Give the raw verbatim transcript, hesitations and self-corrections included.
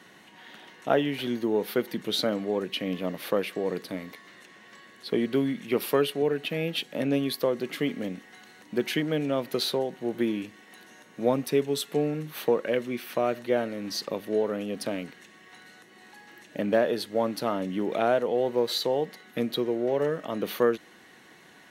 I usually do a fifty percent water change on a fresh water tank. So you do your first water change and then you start the treatment. The treatment of the salt will be one tablespoon for every five gallons of water in your tank. And that is one time. You add all the salt into the water on the first